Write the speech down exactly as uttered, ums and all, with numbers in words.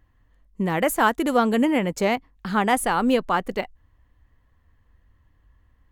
நட சாத்திடுவாங்கன்னு நினைச்சேன், ஆனா சாமிய பாத்துட்டேன்.